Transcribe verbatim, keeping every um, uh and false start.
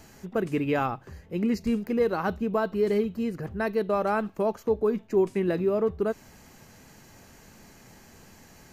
पर गिर गया। इंग्लिश टीम के लिए राहत की बात यह रही कि इस घटना के दौरान फॉक्स को कोई चोट नहीं लगी और वो तुरंत